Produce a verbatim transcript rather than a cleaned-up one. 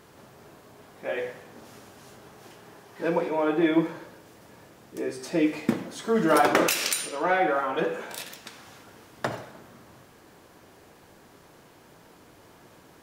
Okay. Then what you want to do is take a screwdriver with a rag around it,